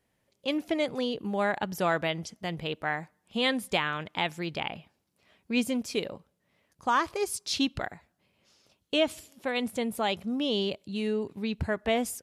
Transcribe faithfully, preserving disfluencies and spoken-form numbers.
Infinitely more absorbent than paper, hands down, every day. Reason two, cloth is cheaper. If, for instance, like me, you repurpose